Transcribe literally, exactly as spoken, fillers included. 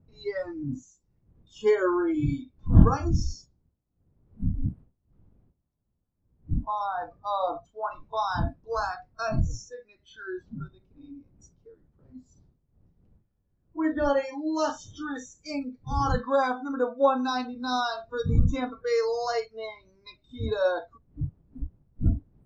Canadians, Carey Price. five of twenty-five black ice signatures for the Canadians, Carey Price. We've got a lustrous ink autograph, number to one ninety-nine for the Tampa Bay Lightning, Nikita